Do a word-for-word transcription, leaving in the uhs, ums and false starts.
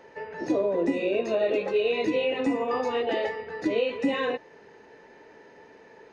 सोने वर्गे दिन मोहन से चांद